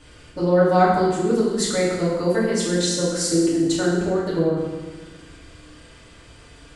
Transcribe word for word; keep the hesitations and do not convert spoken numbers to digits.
The Lord of Arkell drew the loose grey cloak over his rich silk suit and turned toward the door.